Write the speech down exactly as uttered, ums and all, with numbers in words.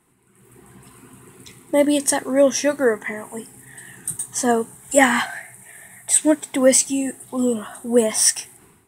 Maybe it's that real sugar, apparently. So, yeah, just wanted to whisk you, ugh, whisk.